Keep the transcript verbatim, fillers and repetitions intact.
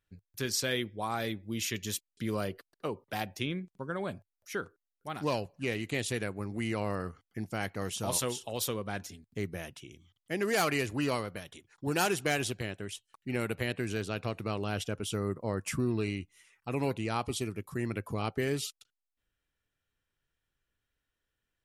to say why we should just be like, oh, bad team, we're going to win. Sure. Why not? Well, yeah, you can't say that when we are, in fact, ourselves. Also, also a bad team. A bad team. And the reality is we are a bad team. We're not as bad as the Panthers. You know, the Panthers, as I talked about last episode, are truly, I don't know what the opposite of the cream of the crop is.